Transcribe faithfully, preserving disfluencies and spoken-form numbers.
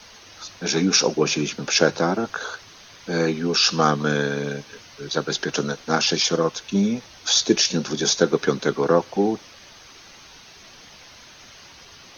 że już ogłosiliśmy przetarg, już mamy zabezpieczone nasze środki. W styczniu dwudziestego piątego roku